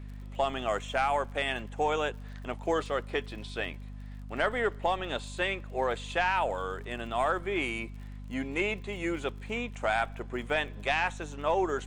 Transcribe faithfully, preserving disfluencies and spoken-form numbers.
plumbing our shower pan and toilet, and of course our kitchen sink. Whenever you're plumbing a sink or a shower in an R V, you need to use a P-trap to prevent gases and odors